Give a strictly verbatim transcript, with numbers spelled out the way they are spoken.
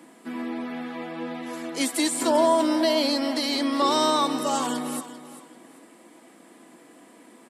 Ist die Sonne in die Morgenwald?